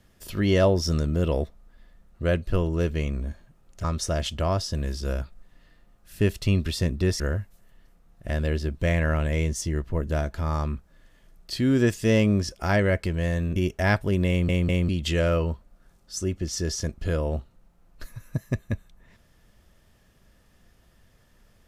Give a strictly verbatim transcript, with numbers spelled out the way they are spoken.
three L's in the middle. Red Pill Living. Tom slash Dawson is a fifteen percent discount. And there's a banner on A N C report dot com. Two of the things I recommend, the aptly named Amy Joe Sleep Assistant Pill.